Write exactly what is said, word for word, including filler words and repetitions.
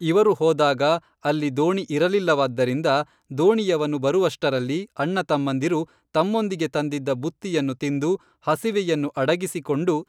ಇವರು ಹೋದಾಗ ಅಲ್ಲಿ ದೋಣಿ ಇರಲಿಲ್ಲವಾದ್ದರಿಂದ ದೋಣಿಯವನು ಬರುವಷ್ಟರಲ್ಲಿ ಅಣ್ಣತಮ್ಮಂದಿರು ತಮ್ಮೊಂದಿಗೆ ತಂದಿದ್ದ ಬುತ್ತಿಯನ್ನು ತಿಂದು ಹಸಿವೆಯನ್ನು ಅಡಗಿಸಿಕೊಂಡು